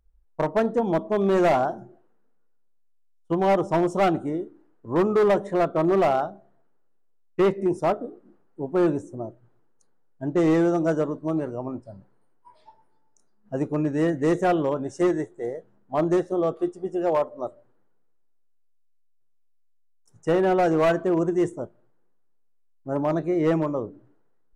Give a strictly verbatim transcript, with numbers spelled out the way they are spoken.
ప్రపంచం మొత్తం మీద సుమారు సంవత్సరానికి రెండు లక్షల టన్నుల టేస్టింగ్ సాల్ట్ ఉపయోగిస్తున్నారు. అంటే ఏ విధంగా జరుగుతుందో మీరు గమనించండి. అది కొన్ని దే దేశాల్లో నిషేధిస్తే మన దేశంలో పిచ్చి పిచ్చిగా వాడుతున్నారు. చైనాలో అది వాడితే ఉరి తీస్తారు, మరి మనకి ఏముండదు.